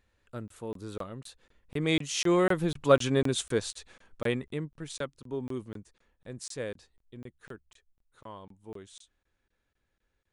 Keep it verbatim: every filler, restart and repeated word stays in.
unfold his arms. He made sure of his bludgeon in his fist by an imperceptible movement, and said, in a curt, calm voice,